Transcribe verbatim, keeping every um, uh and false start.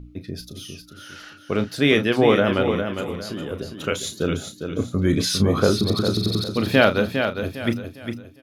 i Kristus. Och den tredje var det här med, det här med Lucia, tröst eller uppbyggelse som själv. Och det fjärde, fjärde ett vitt, vitt